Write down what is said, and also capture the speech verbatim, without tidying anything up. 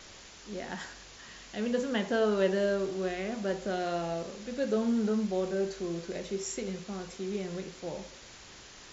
Yeah. I mean doesn't matter whether where, but uh, people don't don't bother to to actually sit in front of T V and wait for